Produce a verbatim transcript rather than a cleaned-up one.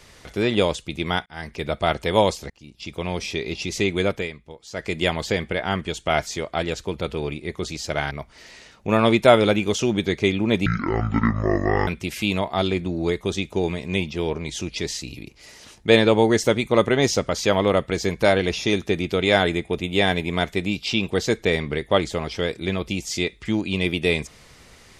parte degli ospiti, ma anche da parte vostra. Chi ci conosce e ci segue da tempo sa che diamo sempre ampio spazio agli ascoltatori e così saranno. Una novità, ve la dico subito, è che il lunedì andremo avanti fino alle due, così come nei giorni successivi. Bene, dopo questa piccola premessa passiamo allora a presentare le scelte editoriali dei quotidiani di martedì cinque settembre, quali sono cioè le notizie più in evidenza